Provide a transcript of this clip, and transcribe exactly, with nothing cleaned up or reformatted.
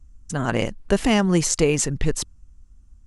Not it. The family stays in Pittsburgh.